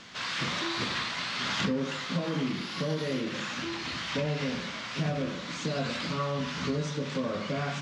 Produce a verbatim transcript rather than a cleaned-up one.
Coach Cody, Cody, Bowman, Kevin, Seth, Tom, Christopher, Fast.